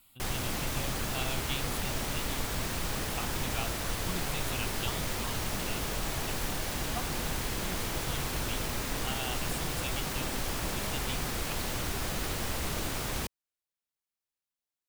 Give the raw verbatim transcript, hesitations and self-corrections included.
the type of uh, games that, that you're talking about. One of the things that I've done on uh, a couple of times a week, uh, as soon as I get done with the deconstruction